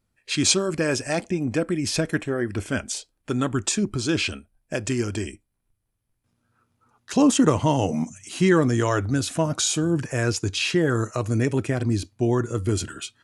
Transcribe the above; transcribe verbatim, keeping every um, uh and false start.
She served as Acting Deputy Secretary of Defense, the number two position at D O D. Closer to home, here on the yard, Miz Fox served as the chair of the Naval Academy's Board of Visitors,